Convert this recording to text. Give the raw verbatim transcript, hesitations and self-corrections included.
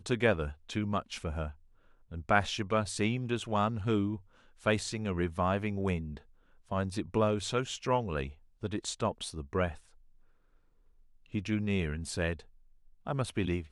altogether too much for her, and Bathsheba seemed as one who, facing a reviving wind, finds it blow so strongly that it stops the breath. He drew near and said, "I must be leaving."